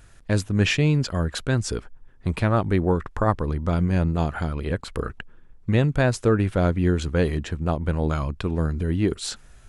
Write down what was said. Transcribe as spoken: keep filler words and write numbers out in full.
As the machines are expensive and cannot be worked properly by men not highly expert, men past thirty-five years of age have not been allowed to learn their use.